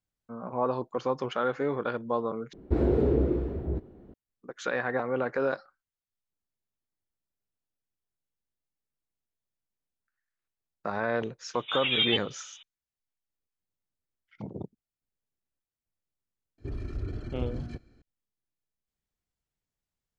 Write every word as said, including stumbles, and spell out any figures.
هقعد اخد كورسات ومش عارف ايه، وفي الاخر بقعد ما عندكش اي حاجه اعملها كده. تعال بس فكرني بيها بس. مم.